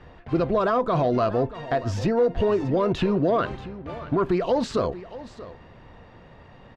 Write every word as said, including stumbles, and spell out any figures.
with a blood alcohol level at zero point one two one. Murphy also